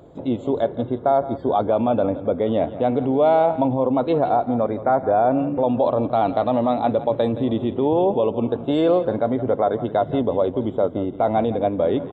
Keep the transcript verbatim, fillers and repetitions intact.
isu etnisitas, isu agama, dan lain sebagainya. Yang kedua, menghormati hak minoritas dan kelompok rentan, karena memang ada potensi di situ, walaupun kecil, dan kami sudah klarifikasi bahwa itu bisa ditangani dengan baik.